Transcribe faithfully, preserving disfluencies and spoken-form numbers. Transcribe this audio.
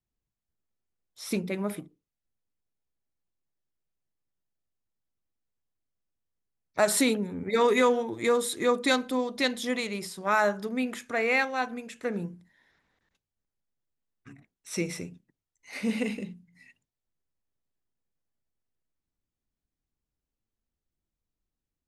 Sim, tenho uma filha. Assim, eu, eu, eu, eu tento, tento gerir isso. Há domingos para ela, há domingos para mim. Sim, sim.